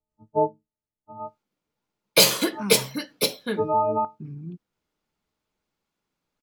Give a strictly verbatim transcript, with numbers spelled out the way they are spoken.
ค่ะ อืม